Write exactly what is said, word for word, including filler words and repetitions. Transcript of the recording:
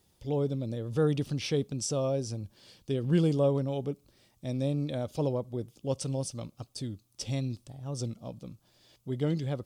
deploy them, and they're a very different shape and size, and they're really low in orbit, and then uh, follow up with lots and lots of them, up to ten thousand of them. We're going to have a